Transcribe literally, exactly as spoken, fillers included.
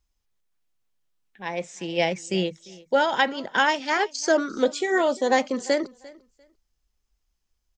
I see, I see. Well, I mean, I have some materials that I can send.